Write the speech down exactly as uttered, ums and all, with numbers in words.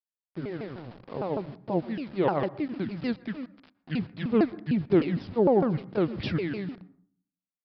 If there is no